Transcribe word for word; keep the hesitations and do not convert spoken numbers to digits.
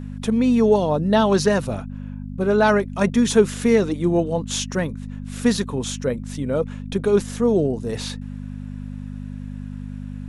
To me you are, now as ever. But Alaric, I do so fear that you will want strength, physical strength, you know, to go through all this.